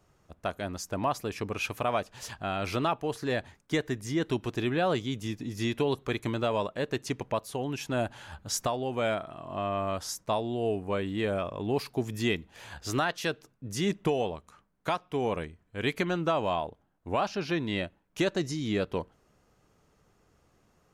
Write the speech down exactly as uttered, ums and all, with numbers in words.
Так, эн эс тэ-масло, еще бы расшифровать. Жена после кето-диеты употребляла, ей диетолог порекомендовал. Это типа подсолнечное столовое, столовое ложку в день. Значит, диетолог, который рекомендовал вашей жене кето-диету,